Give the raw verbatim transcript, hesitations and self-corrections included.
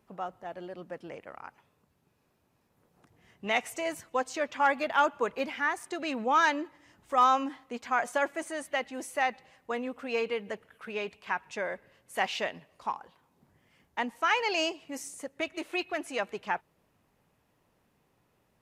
about that a little bit later on. Next is, what's your target output? It has to be one from the tar surfaces that you set when you created the create capture session call. And finally, you pick the frequency of the capture.